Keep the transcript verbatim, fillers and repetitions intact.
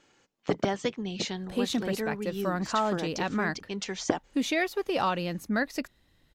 The designation patient was later perspective reused for oncology for at Merck, who shares with the audience Merck's